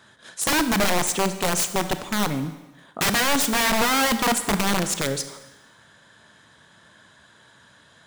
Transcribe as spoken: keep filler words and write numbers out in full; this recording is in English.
Some of the master's guests were departing. Others were alive against the banisters,